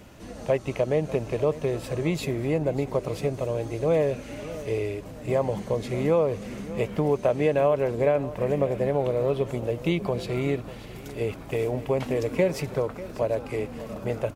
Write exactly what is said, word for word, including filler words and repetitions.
Prácticamente entre lote de servicio y vivienda mil cuatrocientos noventa y nueve, eh, digamos, consiguió. Estuvo también ahora el gran problema que tenemos con el arroyo Pindaití, conseguir este, un puente del ejército para que mientras